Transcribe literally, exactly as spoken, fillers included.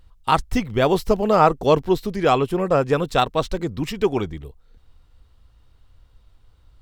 আর্থিক ব্যবস্থাপনা আর কর প্রস্তুতির আলোচনাটা যেন চারপাশটাকে দূষিত করে দিল।